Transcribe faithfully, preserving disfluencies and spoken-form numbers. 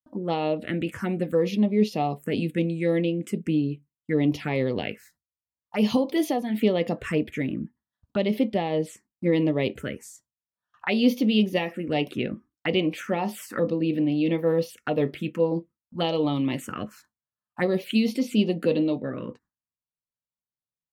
love, and become the version of yourself that you've been yearning to be your entire life. I hope this doesn't feel like a pipe dream, but if it does, you're in the right place. I used to be exactly like you. I didn't trust or believe in the universe, other people, let alone myself. I refused to see the good in the world.